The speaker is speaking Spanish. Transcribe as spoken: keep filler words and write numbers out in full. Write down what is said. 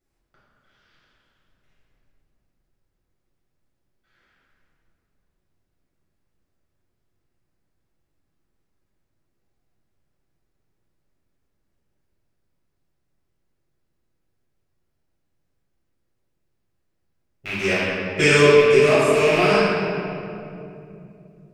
Ya. Pero de todas formas,